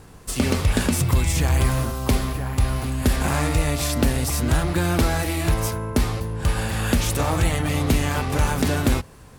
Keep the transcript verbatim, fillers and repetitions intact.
Скучаю, а вечность нам говорит, что время не оправдано.